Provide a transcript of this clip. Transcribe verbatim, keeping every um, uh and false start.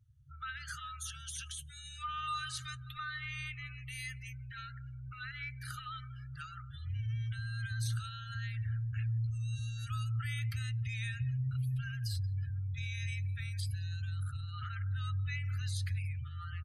Wij gaan zuster spoorloos verdwijnen in die die dag uitgaan. Daaronder is geleide met koerelbrikadier geflits. Die die venster gehardop en geskreeu maar